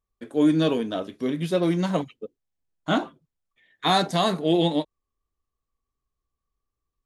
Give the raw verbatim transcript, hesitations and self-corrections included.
Oyunlar oynardık. Böyle güzel oyunlar vardı. Ha? Ha, tamam. O o o